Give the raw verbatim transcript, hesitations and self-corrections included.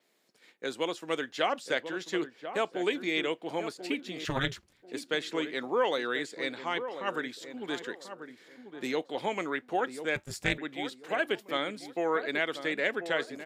as well as from other job sectors to help alleviate Oklahoma's teaching shortage, especially in rural areas and high-poverty school districts. The Oklahoman reports that the state would use private funds for an out-of-state advertising